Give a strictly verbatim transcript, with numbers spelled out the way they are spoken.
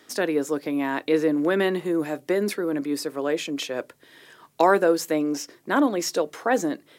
study is looking at is in women who have been through an abusive relationship, are those things not only still present,